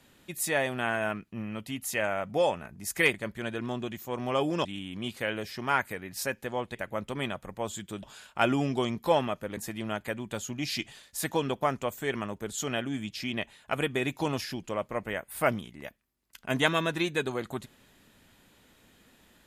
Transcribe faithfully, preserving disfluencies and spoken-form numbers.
È una notizia buona, discreta, campione del mondo di Formula uno di Michael Schumacher, il sette volte quantomeno a proposito a lungo in coma per l'effetto di una caduta sugli sci, secondo quanto affermano persone a lui vicine, avrebbe riconosciuto la propria famiglia. Andiamo a Madrid dove il quotidiano